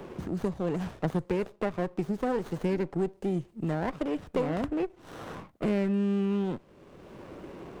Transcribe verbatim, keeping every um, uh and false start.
rausholen. Also dort kann etwas rausholen, das ist eine sehr gute Nachricht, denke ich. Ja. Ähm,